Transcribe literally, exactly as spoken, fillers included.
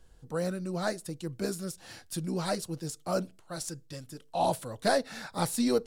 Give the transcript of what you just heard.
Brand new heights. Take your business to new heights with this unprecedented offer, okay? I'll see you at